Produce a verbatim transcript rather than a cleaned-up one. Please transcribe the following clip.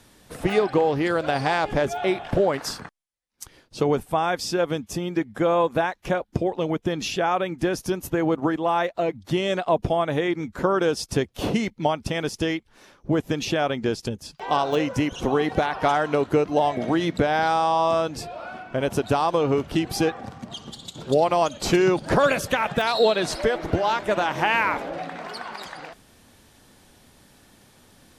field goal here in the half, has eight points. So with five seventeen to go, that kept Portland within shouting distance. They would rely again upon Hayden Curtis to keep Montana State within shouting distance. Ali, deep three, back iron, no good, long rebound. And it's Adamu who keeps it one on two. Curtis got that one, his fifth block of the half.